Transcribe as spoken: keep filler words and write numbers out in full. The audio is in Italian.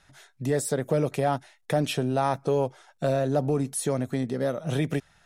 di essere quello che ha cancellato eh, l'abolizione, quindi di aver ripristinato